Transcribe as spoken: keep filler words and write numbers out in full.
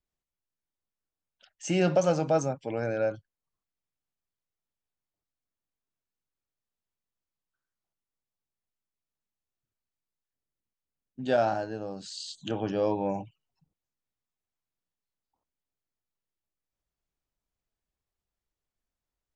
Sí, eso pasa, eso pasa, por lo general. Ya, de los yogo yogo.